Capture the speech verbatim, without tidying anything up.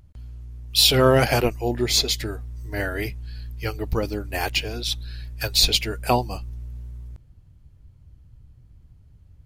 Sarah had an older sister, Mary, younger brother, Natchez, and sister, Elma.